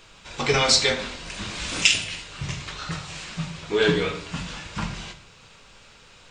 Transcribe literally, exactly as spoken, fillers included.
밖에 나가 있을게. 뭐야, 여기는?